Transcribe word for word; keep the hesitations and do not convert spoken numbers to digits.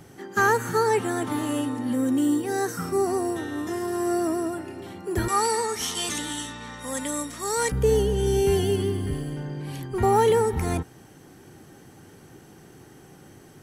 অনুভূতি